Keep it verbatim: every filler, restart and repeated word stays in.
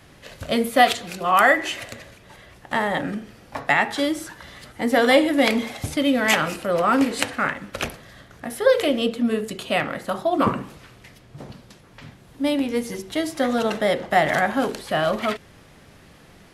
in such large um, batches. And so they have been sitting around for the longest time. I feel like I need to move the camera, so hold on. Maybe this is just a little bit better. I hope so. Hope